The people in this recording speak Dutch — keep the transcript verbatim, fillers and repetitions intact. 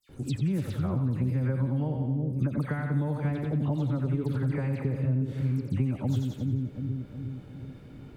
iets meer vertrouwen. Ik denk, we hebben met elkaar de mogelijkheid om anders naar de wereld te gaan kijken en dingen anders